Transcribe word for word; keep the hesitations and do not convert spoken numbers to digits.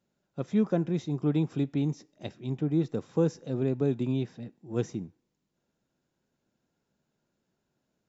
a few countries including Philippines have introduced the first available dengue vaccine